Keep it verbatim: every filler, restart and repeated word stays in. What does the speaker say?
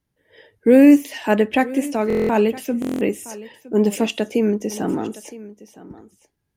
Ruth hade praktiskt taget fallit för Boris under första timmen tillsammans.